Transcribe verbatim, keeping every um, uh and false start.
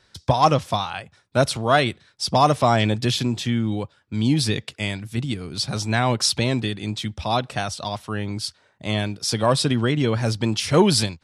Spotify. That's right. Spotify, in addition to music and videos, has now expanded into podcast offerings, and Cigar City Radio has been chosen